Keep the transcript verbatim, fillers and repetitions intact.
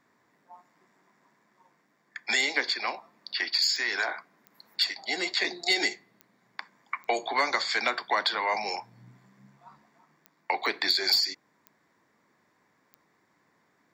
naye nga kino kyekiseera kyennyini kyennyini okuba nga ffenna tukwatira wamu okweddiza ensi